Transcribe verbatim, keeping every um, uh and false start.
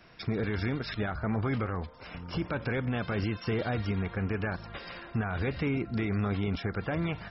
режым шляхам выбараў. Ці патрэбная апазіцыі адзіны кандыдат? На гэты, ды і многія іншыя пытанні